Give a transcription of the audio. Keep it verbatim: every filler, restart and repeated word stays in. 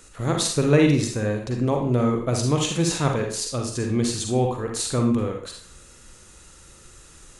Perhaps the ladies there did not know as much of his habits as did Missus Walker at Scumberg's.